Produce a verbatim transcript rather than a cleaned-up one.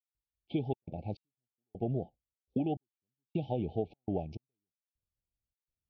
最后把它切成胡萝卜末，胡萝卜切好以后放入碗中备用。